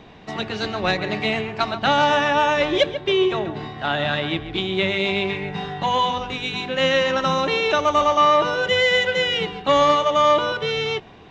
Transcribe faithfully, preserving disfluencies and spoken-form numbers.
Slickers in the wagon again, come a tie, yippee, oh, tie, yippee, oh, lee, lee, la, la, la, la, la, la, la,